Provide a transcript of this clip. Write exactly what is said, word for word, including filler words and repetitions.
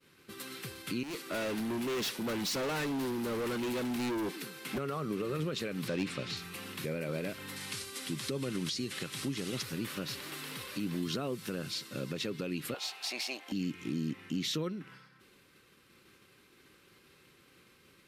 i eh, només començar l'any una bona amiga em diu no, no, nosaltres baixarem tarifes. I a veure, a veure, tothom anuncia que pugen les tarifes i vosaltres eh, baixeu tarifes? Sí, sí. I, i, i són